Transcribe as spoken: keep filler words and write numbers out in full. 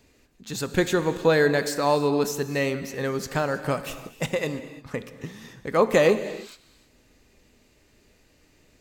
just a picture of a player next to all the listed names, and it was Connor Cook. And like, like okay.